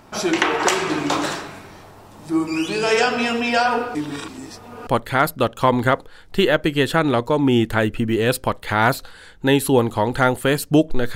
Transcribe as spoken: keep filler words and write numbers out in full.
พอดแคสต์ ดอท คอม ครับที่แอปพลิเคชันแล้วก็มีไทย พี บี เอส Podcast ในส่วนของทาง Facebook นะครับ